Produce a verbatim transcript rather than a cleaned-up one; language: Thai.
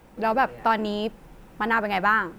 แล้วแบบตอนนี้มะนาวเป็นไงบ้าง